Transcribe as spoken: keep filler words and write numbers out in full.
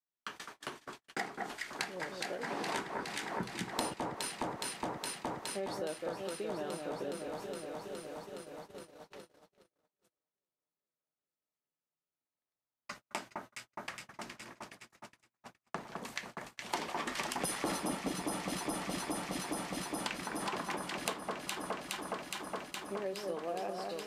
Here's the first female. Here's the last